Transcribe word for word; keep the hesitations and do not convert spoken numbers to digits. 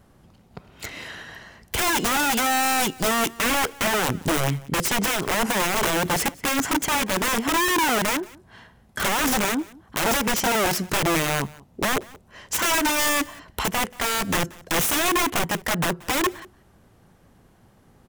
케이 이이이이알 네, 며칠 전 오후 여의도 색동 산책하다가 현민이랑 강아지랑 앉아 계시는 모습 보네요. 오? 사연을 받을까 몇, 아, 사연을 받을까 몇 번